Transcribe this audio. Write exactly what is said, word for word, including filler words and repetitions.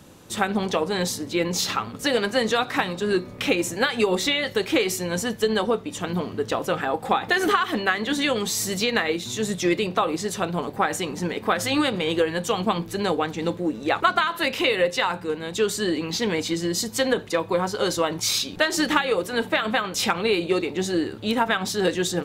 传统矫正的时间长，这个呢真的就要看就是 case。那有些的 case 呢是真的会比传统的矫正还要快，但是它很难就是用时间来就是决定到底是传统的快还是隐适美快，是因为每一个人的状况真的完全都不一样。那大家最 care 的价格呢，就是隐适美其实是真的比较贵，它是二十万起，但是它有真的非常非常强烈的优点，就是一它非常适合就是